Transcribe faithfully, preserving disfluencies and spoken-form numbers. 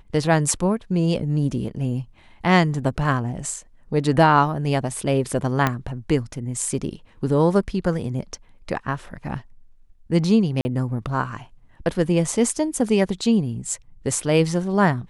to transport me immediately, and the palace, which thou and the other slaves of the lamp have built in this city, with all the people in it, to Africa." The genie made no reply, but with the assistance of the other genies, the slaves of the lamp